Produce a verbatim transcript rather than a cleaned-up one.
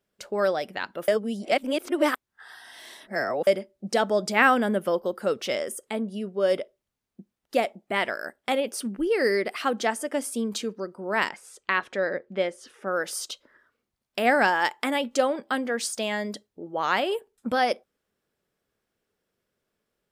tour like that before. We would double down on the vocal coaches and you would get better. And it's weird how Jessica seemed to regress after this first era, and I don't understand why, but